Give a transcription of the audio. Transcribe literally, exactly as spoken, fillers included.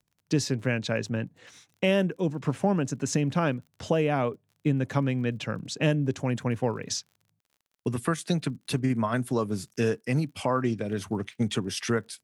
disenfranchisement and overperformance at the same time play out in the coming midterms and the twenty twenty-four race? Well, the first thing to, to be mindful of is uh, any party that is working to restrict